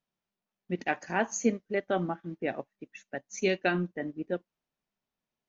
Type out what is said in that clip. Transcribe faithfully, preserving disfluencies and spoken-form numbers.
Mit Akazienblättern machen wir auf dem Spaziergang dann wieder